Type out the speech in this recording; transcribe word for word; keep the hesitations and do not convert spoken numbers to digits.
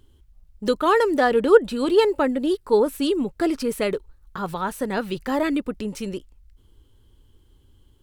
దుకాణందారుడు durian పండుని కోసి ముక్కలు చేసాడు, ఆ వాసన వికారాన్ని పుట్టించింది.